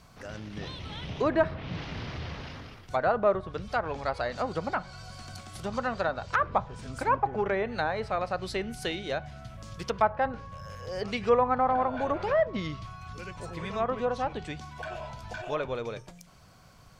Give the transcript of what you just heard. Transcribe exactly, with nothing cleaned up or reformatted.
Udah. Padahal baru sebentar lo ngerasain. Oh, udah menang. Sudah menang ternyata. Apa? Kenapa Kurenai, salah satu sensei ya, ditempatkan uh, di golongan orang-orang bodoh tadi? Oh, Kimimaro juara satu cuy. Boleh, boleh, boleh.